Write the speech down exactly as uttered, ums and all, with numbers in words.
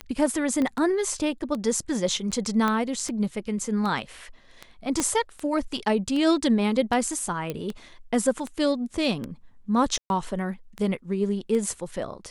because there is an unmistakable disposition to deny their significance in life, and to set forth the ideal demanded by society as a fulfilled thing, much oftener than it really is fulfilled.